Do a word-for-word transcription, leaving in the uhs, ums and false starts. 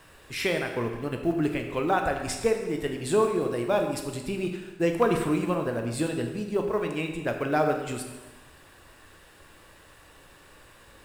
Scena con l'opinione pubblica incollata agli schermi dei televisori o dai vari dispositivi dai quali fruivano della visione del video provenienti da quell'aula di giustizia.